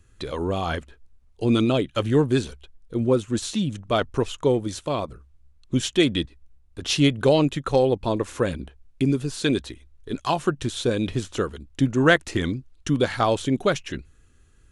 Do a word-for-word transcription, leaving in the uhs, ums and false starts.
arrived on the night of your visit and was received by Prascovi's father, who stated that she had gone to call upon a friend in the vicinity and offered to send his servant to direct him to the house in question.